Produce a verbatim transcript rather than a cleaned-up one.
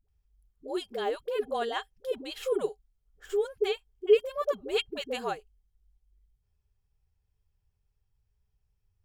ওই গায়কের গলা কি বেসুরো! শুনতে রীতিমতো বেগ পেতে হয়।